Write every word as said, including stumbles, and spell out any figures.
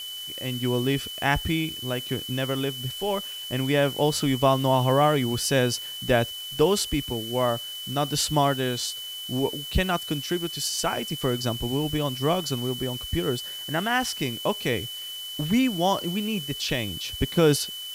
and you will live happy like you never lived before. And we have also Yuval Noah Harari, who says that those people who are not the smartest, who cannot contribute to society, for example, will be on drugs and will be on computers. And I'm asking, okay, we want, we need the change, because